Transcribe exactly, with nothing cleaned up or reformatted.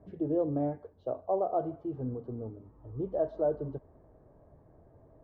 Een individueel merk zou alle additieven moeten noemen en niet uitsluitend de